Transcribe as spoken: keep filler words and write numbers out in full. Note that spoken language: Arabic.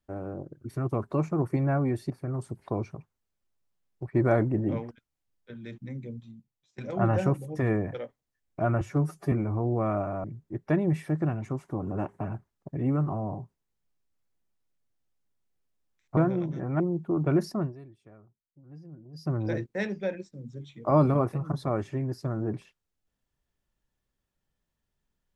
آه، ألفين وتلتاشر، وفي ناو يو سي ألفين وستاشر، وفي بقى الجديد. او الاتنين جامدين، بس الاول انا ده اللي هو شفت بصراحة. انا شفت اللي هو التاني، مش فاكر انا شفته ولا لأ. تقريبا اه لا كان انا نايتو ده لسه منزلش يعني. لسه لسه لا منزل. التالت بقى لسه ما نزلش يا اه ابني، اللي هو التاني ألفين وخمسة وعشرين لسه منزلش.